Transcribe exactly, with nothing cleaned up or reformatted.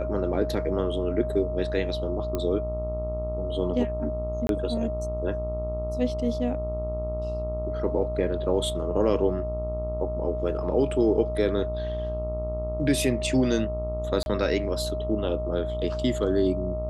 hat man im Alltag immer so eine Lücke, weiß gar nicht, was man machen soll. Und so eine Ja, Woche auf jeden füllt das Fall. einfach, ne? Ist wichtig, ja. Ich schraube auch gerne draußen am Roller rum, auch, auch wenn am Auto auch gerne ein bisschen tunen, falls man da irgendwas zu tun hat, mal vielleicht tiefer legen,